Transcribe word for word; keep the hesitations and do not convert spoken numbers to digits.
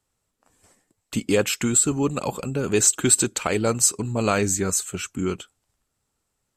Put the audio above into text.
Die Erdstöße wurden auch an der Westküste Thailands und Malaysias verspürt.